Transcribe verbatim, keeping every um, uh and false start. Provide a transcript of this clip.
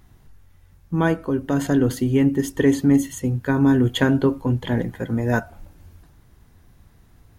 Michael pasa los siguientes tres meses en cama luchando contra la enfermedad.